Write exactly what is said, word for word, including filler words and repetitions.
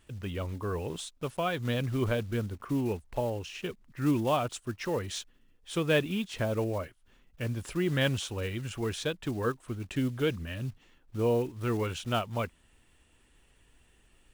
The young girls, the five men who had been the crew of Paul's ship, drew lots for choice, so that each had a wife, and the three men slaves were set to work for the two good men, though there was not much